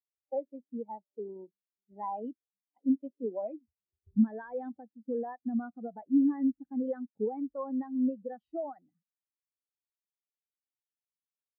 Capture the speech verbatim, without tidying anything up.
First is you have to write in fifty words. Malayang pagsusulat ng mga kababaihan sa kanilang kwento ng migrasyon.